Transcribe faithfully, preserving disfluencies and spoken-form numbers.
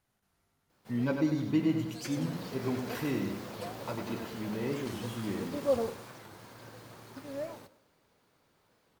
Une abbaye bénédictine est donc créée, avec les privilèges usuels.